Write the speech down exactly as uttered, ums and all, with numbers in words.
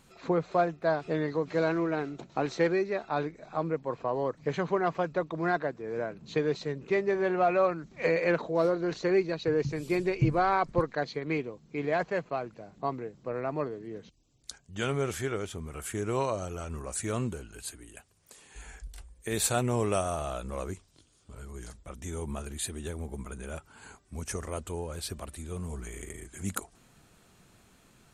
Fue falta en el gol que le anulan al Sevilla, al hombre, por favor. Eso fue una falta como una catedral. Se desentiende del balón eh, el jugador del Sevilla, se desentiende y va por Casemiro. Y le hace falta. Hombre, por el amor de Dios. Yo no me refiero a eso, me refiero a la anulación del de Sevilla. Esa no la, no la vi. El partido Madrid-Sevilla, como comprenderá, mucho rato a ese partido no le dedico.